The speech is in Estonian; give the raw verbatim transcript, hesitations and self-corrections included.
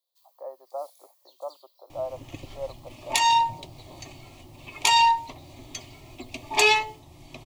käidi Tartus siin talgutel ääretult keerukalt.